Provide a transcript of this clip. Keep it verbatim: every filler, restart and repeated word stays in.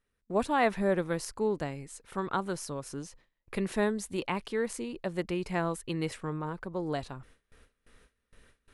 What I have heard of her school days from other sources confirms the accuracy of the details in this remarkable letter.